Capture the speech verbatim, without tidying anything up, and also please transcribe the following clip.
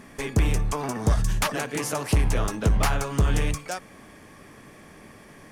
Baby, он написал хиты, он добавил нули.